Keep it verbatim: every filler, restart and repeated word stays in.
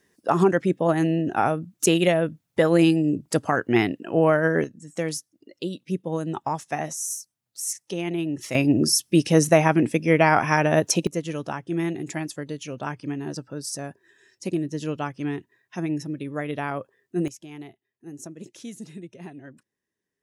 one hundred people in a data billing department, or there's eight people in the office scanning things because they haven't figured out how to take a digital document and transfer a digital document, as opposed to taking a digital document, having somebody write it out, then they scan it, and then somebody keys it in again. Or